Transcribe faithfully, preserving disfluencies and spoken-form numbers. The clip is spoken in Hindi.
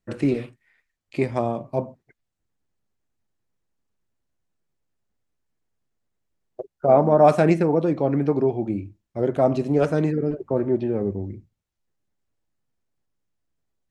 पड़ती है कि हाँ अब काम और आसानी से होगा तो इकोनॉमी तो ग्रो होगी। अगर काम जितनी आसानी से हो रहा है तो इकोनॉमी उतनी ज्यादा ग्रो होगी।